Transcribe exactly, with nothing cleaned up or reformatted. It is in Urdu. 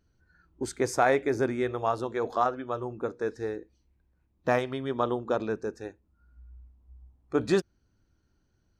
اس کے سائے کے ذریعے نمازوں کے اوقات بھی معلوم کرتے تھے، ٹائمنگ بھی معلوم کر لیتے تھے۔ پھر جس